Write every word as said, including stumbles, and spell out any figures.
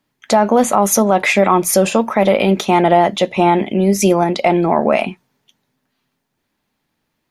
Douglas also lectured on social credit in Canada, Japan, New Zealand and Norway.